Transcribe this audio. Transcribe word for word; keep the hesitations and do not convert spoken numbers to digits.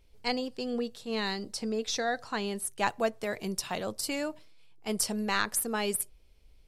anything we can to make sure our clients get what they're entitled to and to maximize